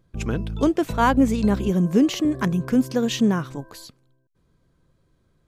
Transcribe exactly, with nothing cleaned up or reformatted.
und befragen Sie nach Ihren Wünschen an den künstlerischen Nachwuchs.